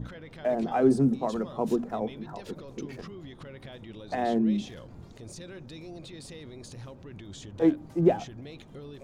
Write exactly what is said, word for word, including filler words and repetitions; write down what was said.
and I was in the Department of Public Health and Health Education. And consider digging into your savings to help reduce your debt. Uh, yeah. You should make early